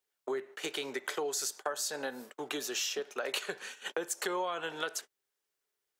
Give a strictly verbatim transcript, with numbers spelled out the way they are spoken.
with picking the closest person and who gives a shit. Like, let's go on and let's